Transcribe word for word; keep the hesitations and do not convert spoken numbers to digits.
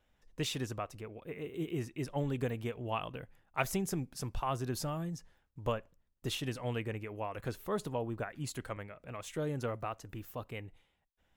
this shit is about to get is is only going to get wilder. I've seen some some positive signs, but this shit is only going to get wilder because first of all, we've got Easter coming up, and Australians are about to be fucking